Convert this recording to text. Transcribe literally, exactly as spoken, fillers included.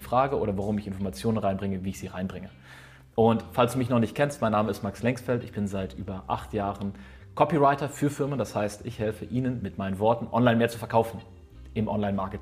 Frage oder warum ich Informationen reinbringe, wie ich sie reinbringe. Und falls du mich noch nicht kennst, mein Name ist Max Lengsfeld. Ich bin seit über acht Jahren Copywriter für Firmen. Das heißt, ich helfe Ihnen mit meinen Worten online mehr zu verkaufen im Online-Marketing.